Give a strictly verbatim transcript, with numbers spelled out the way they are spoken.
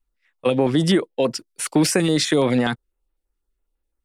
lebo vidí od skúsenejšieho v nejak